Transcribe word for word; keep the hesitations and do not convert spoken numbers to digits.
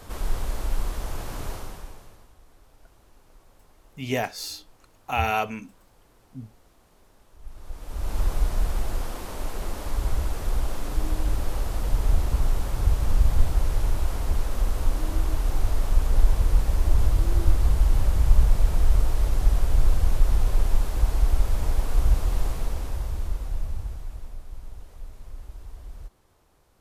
Yes. Um,